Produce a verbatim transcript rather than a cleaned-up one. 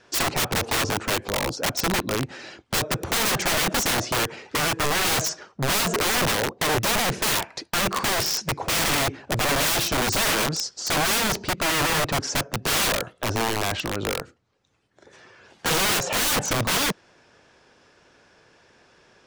some capital flows and trade flows, absolutely. But the point I'm trying to emphasize here is that the U S was able, and did in fact, increase the quantity of international reserves, so long as people are willing to accept the dollar as an international reserve. The U S had some